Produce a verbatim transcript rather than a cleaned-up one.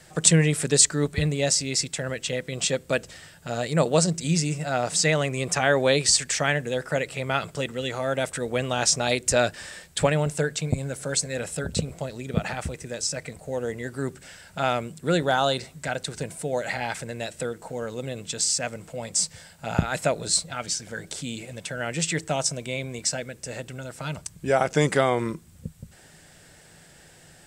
opportunity for this group in the S C A C Tournament Championship, but uh, you know, it wasn't easy uh, sailing the entire way. Schreiner, to their credit, came out and played really hard after a win last night, uh, twenty-one thirteen in the first, and they had a thirteen point lead about halfway through that second quarter, and your group um, really rallied, got it to within four at half, and then that third quarter, limiting just seven points, uh, I thought was obviously very key in the turnaround. Just your thoughts on the game and the excitement to head to another final. Yeah, I think um